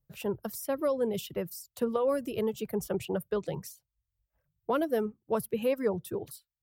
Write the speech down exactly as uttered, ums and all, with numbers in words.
of several initiatives to lower the energy consumption of buildings. One of them was behavioral tools,